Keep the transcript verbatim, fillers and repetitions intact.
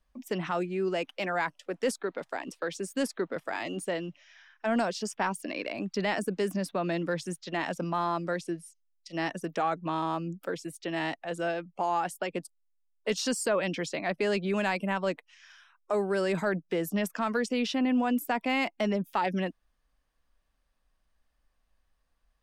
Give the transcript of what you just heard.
and how you like interact with this group of friends versus this group of friends. And I don't know, it's just fascinating. Danette as a businesswoman versus Danette as a mom versus Danette as a dog mom versus Danette as a boss. Like it's it's just so interesting. I feel like you and I can have like a really hard business conversation in one second and then five minutes